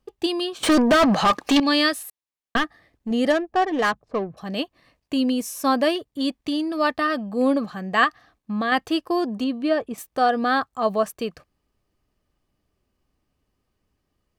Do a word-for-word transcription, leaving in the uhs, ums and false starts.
तिमी शुद्ध भक्तिमय सेवामा निरन्तर लाग्छौ भने तिमी सधैँ यी तिनवटा गुणभन्दा माथिको दिव्य स्तरमा अवस्थित